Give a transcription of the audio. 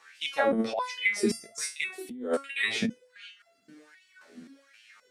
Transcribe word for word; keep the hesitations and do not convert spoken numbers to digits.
He can report your existence in fewer predation.